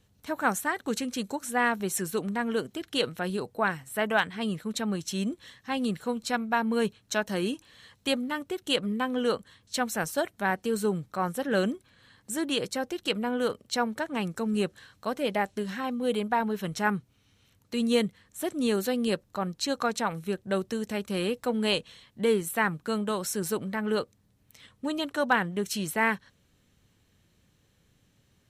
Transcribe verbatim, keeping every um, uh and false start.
Theo khảo sát của Chương trình Quốc gia về sử dụng năng lượng tiết kiệm và hiệu quả giai đoạn hai nghìn không trăm mười chín đến hai nghìn không trăm ba mươi cho thấy tiềm năng tiết kiệm năng lượng trong sản xuất và tiêu dùng còn rất lớn. Dư địa cho tiết kiệm năng lượng trong các ngành công nghiệp có thể đạt từ hai mươi đến ba mươi phần trăm. Tuy nhiên, rất nhiều doanh nghiệp còn chưa coi trọng việc đầu tư thay thế công nghệ để giảm cường độ sử dụng năng lượng. Nguyên nhân cơ bản được chỉ ra